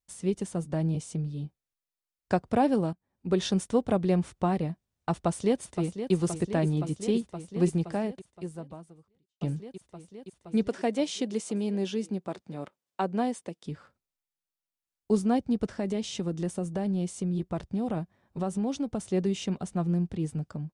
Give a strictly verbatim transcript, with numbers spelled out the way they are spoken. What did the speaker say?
в свете создания семьи. Как правило, большинство проблем в паре, а впоследствии, впоследствии и в воспитании детей возникает из-за базовых причин. Неподходящий для семейной жизни партнер – одна из таких. Узнать неподходящего для создания семьи партнера возможно по следующим основным признакам.